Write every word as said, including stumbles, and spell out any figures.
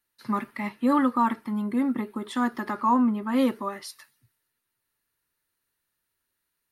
Marke, jõulukaarte ning ümbrikuid soetada ka Omniva e-poest.